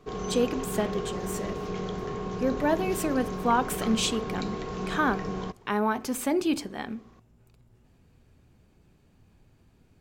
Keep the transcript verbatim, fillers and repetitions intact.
Jacob said to Joseph, "Your brothers are with flocks in Shechem. Come, I want to send you to them."